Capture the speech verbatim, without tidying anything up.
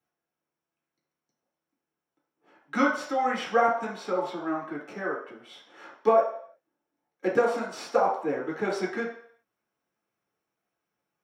Good stories wrap themselves around good characters. But it doesn't stop there, because the good